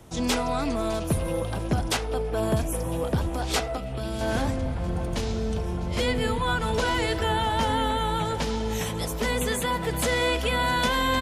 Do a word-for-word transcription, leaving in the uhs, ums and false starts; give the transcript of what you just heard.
You know I'm up, so up, up, up, up, so up, up, up, up, up. If you wanna wake up, there's places I could take you.